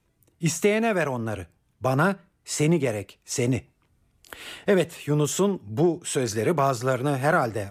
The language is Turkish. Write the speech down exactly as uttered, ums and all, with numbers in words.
İsteyene ver onları. Bana seni gerek, seni. Evet, Yunus'un bu sözleri bazılarını herhalde